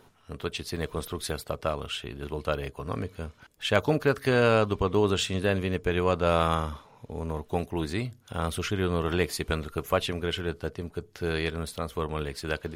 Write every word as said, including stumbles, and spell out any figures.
în tot ce ține construcția statală și dezvoltarea economică. Și acum cred că după douăzeci și cinci de ani vine perioada unor concluzii, a însușirii unor lecții, pentru că facem greșeli atâta timp cât ele nu se transformă în lecții. Dacă